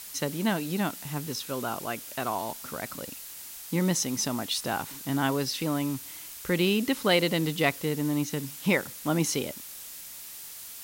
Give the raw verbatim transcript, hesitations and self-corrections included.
said, you know, you don't have this filled out like at all correctly. You're missing so much stuff. And I was feeling pretty deflated and dejected. And then he said, here, let me see it.